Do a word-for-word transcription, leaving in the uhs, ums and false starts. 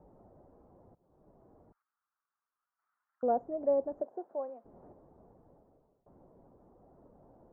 Классно играет на саксофоне.